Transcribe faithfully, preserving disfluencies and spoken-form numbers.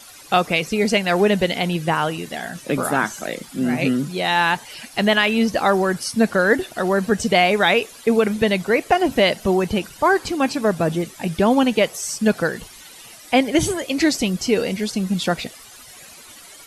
Okay, so you're saying there wouldn't have been any value there for Exactly. us, right? Mm-hmm. Yeah. And then I used our word snookered, our word for today, right? It would have been a great benefit, but would take far too much of our budget. I don't want to get snookered. And this is interesting, too. Interesting construction.